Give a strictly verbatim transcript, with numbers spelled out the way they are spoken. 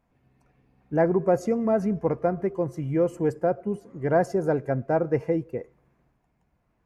La agrupación más importante consiguió su estatus gracias al Cantar de Heike.